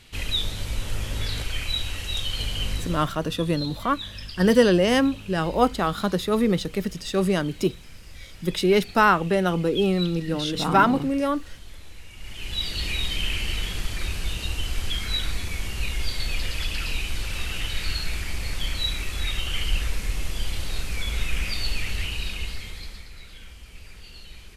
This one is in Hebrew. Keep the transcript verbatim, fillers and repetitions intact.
בעצם הערכת השווי הנמוכה, הנטל עליהם להראות שהערכת השווי משקפת את השווי האמיתי. וכשיש פער בין ארבעים מיליון ל-שבע מאות מיליון,